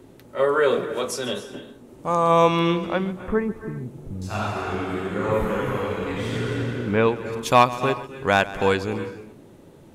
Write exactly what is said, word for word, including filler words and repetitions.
Oh really? What's in it? Um, I'm pretty... Milk, chocolate, rat poison.